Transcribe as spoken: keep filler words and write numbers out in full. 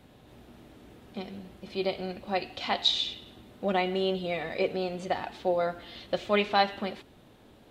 And if you didn't quite catch what I mean here, it means that for the forty-five point